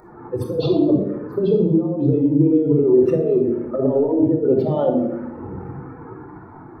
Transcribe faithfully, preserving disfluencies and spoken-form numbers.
Especially, especially the knowledge that you've been able to retain over a long period of time.